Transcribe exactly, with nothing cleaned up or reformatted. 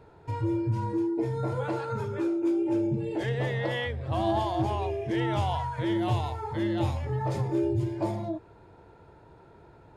嘿呀嘿呀嘿呀！